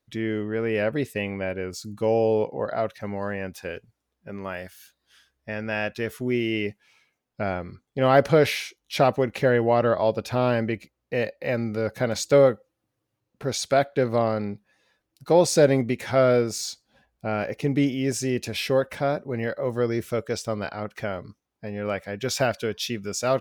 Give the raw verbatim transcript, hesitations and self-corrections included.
do really everything that is goal or outcome oriented in life. And that if we, um, you know, I push chop wood, carry water all the time, be- and the kind of Stoic perspective on goal setting, because uh, it can be easy to shortcut when you're overly focused on the outcome. And you're like, I just have to achieve this outcome.